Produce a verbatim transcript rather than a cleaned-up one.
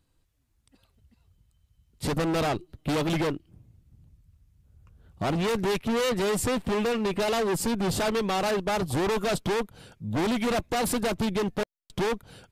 चेतन दराल की अगली गेंद, और ये देखिए जैसे फील्डर निकाला उसी दिशा में मारा। इस बार जोरों का स्ट्रोक, गोली की रफ्तार से जाती गेंद पर स्ट्रोक,